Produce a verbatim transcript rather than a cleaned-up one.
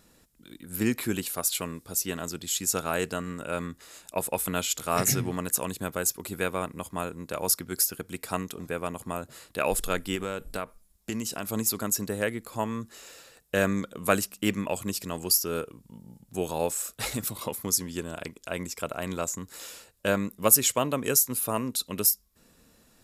willkürlich fast schon passieren. Also die Schießerei dann ähm, auf offener Straße, wo man jetzt auch nicht mehr weiß, okay, wer war nochmal der ausgebüxte Replikant und wer war nochmal der Auftraggeber. Da bin ich einfach nicht so ganz hinterhergekommen, ähm, weil ich eben auch nicht genau wusste, worauf, worauf muss ich mich denn eigentlich gerade einlassen. Ähm, was ich spannend am ersten fand, und das